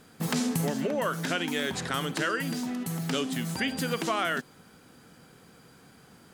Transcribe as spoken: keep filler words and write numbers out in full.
For more cutting-edge commentary, go to feet to the fire